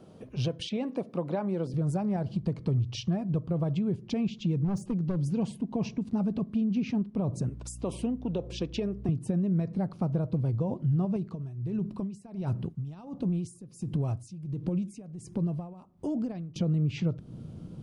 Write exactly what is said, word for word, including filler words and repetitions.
że przyjęte w programie rozwiązania architektoniczne doprowadziły w części jednostek do wzrostu kosztów nawet o pięćdziesiąt procent w stosunku do przeciętnej ceny metra kwadratowego nowej komendy lub komisariatu. Miało to miejsce w sytuacji, gdy policja dysponowała ograniczonymi środkami